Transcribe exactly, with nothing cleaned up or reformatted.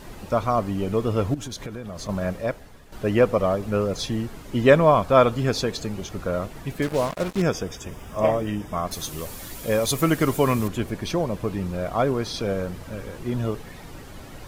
der har vi noget, der hedder Husets Kalender, som er en app, der hjælper dig med at sige, i januar, der er der de her seks ting, du skal gøre. I februar er der de her seks ting, og ja. i marts og så videre. Og selvfølgelig kan du få nogle notifikationer på din iOS-enhed.